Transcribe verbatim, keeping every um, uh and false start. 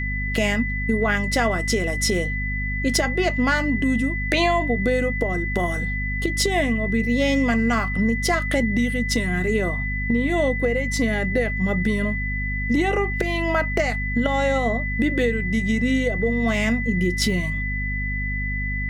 ken i wang cawa acel acel. I cabit man ducu piny obedo pol pol ki ceng obiro ryeny manok ni cakke diki ceng aryo ni yo kwede ceng adek mabino. Lyeto piny matek loyo bibedo digiri abongwen i die ceng.